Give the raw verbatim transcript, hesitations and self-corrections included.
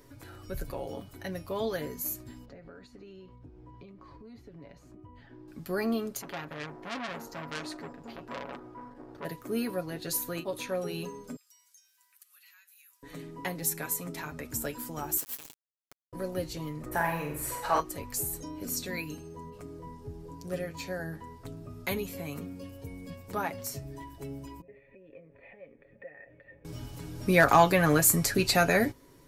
with a goal, and the goal is diversity, inclusiveness, bringing together the most diverse group of people, politically, religiously, culturally, what have you, and discussing topics like philosophy, religion, science, politics, history, literature, anything, but we are all going to listen to each other